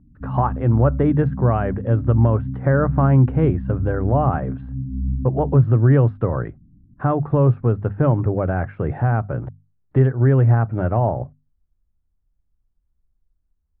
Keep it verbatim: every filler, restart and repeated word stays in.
caught in what they described as the most terrifying case of their lives. But what was the real story? How close was the film to what actually happened? Did it really happen at all?